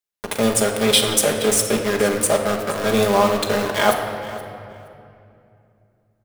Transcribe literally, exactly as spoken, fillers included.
Cancer patients are disfigured and suffer from many long-term after